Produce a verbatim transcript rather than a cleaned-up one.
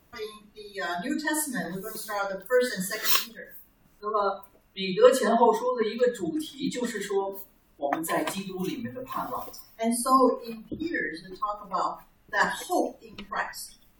The, the uh, New Testament, we're going to start the first and second Peter. 那么彼得前后书的一个主题就是说我们在基督里面的盼望。And so in Peter, we talk about that hope in Christ.